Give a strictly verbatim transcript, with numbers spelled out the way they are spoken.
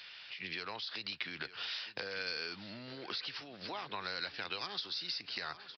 une violence ridicule. Euh, ce qu'il faut voir dans l'affaire de Reims aussi, c'est qu'il y a